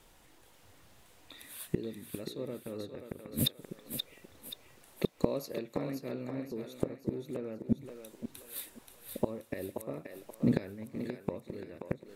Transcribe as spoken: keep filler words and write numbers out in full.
इधर प्लस हो रहा था उधर तो cos अल्फा निकालना है तो उस तरफ यूज लगा दूँ और अल्फा निकालने के लिए cos ले जाकर